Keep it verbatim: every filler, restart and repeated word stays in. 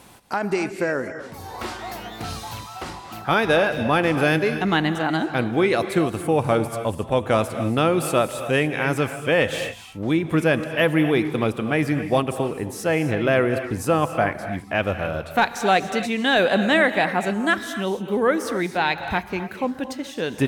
I'm Dave Ferry. Hi there, my name's Andy. And my name's Anna. And we are two of the four hosts of the podcast No Such Thing as a Fish. We present every week the most amazing, wonderful, insane, hilarious, bizarre facts you've ever heard. Facts like, did you know America has a national grocery bag packing competition? Did